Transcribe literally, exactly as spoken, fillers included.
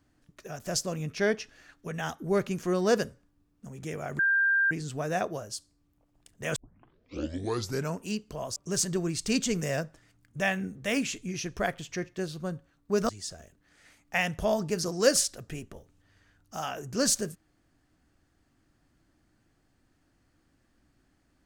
uh, Thessalonian church were not working for a living. And we gave our reasons why that was. There was they don't eat, Paul. Listen to what he's teaching there. Then they sh- you should practice church discipline with us, he's saying. And Paul gives a list of people, a uh, list of